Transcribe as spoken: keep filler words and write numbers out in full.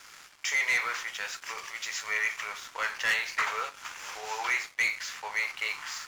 three neighbors which is which is very close. One Chinese neighbor who always bakes for me cakes.